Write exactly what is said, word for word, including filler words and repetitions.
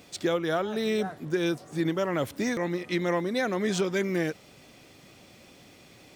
Και όλοι οι άλλοι την ημέρα αυτή. Η ημερομηνία νομίζω δεν είναι